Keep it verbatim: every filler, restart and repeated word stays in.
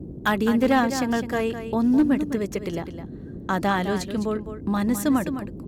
അടിയന്തര ആവശ്യങ്ങൾക്കായി ഒന്നും എടുത്തു വെച്ചിട്ടില്ല. അതാലോചിക്കുമ്പോൾ മനസ്സ് മടുക്കും.